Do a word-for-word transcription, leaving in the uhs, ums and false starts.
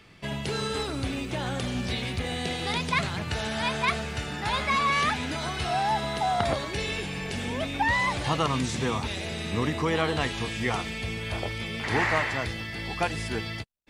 ただの水では乗り越えられない時がある。ウォーターチャージポカリスエット。